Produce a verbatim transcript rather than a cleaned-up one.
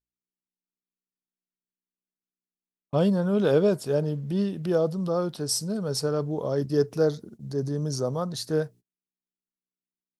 Aynen öyle, evet. Yani bir bir adım daha ötesine, mesela bu aidiyetler dediğimiz zaman işte